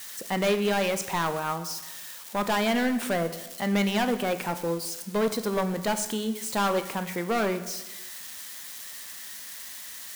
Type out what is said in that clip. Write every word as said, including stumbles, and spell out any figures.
and A V I S powwows, while Diana and Fred and many other gay couples loitered along the dusky, starlit country roads